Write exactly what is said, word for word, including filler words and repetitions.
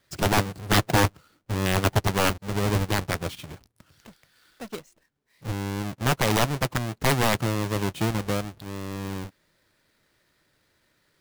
skazany wokół, wokół tego nowego giganta właściwie. Tak, tak jest. No okej, okay, ja bym taką tezę, jaką zarzucił, no bo